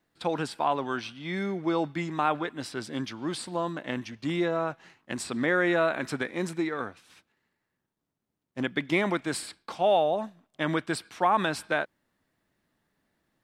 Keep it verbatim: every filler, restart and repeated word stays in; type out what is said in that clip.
told his followers, you will be my witnesses in Jerusalem and Judea and Samaria and to the ends of the earth. And it began with this call and with this promise that